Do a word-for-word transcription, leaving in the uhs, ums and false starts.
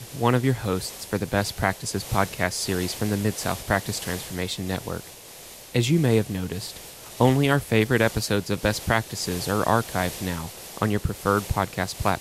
one of your hosts for the Best Practices podcast series from the Mid-South Practice Transformation Network. As you may have noticed, only our favorite episodes of Best Practices are archived now on your preferred podcast platform.